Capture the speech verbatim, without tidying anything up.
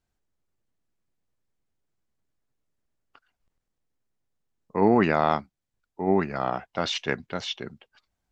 Oh ja, oh ja, das stimmt, das stimmt.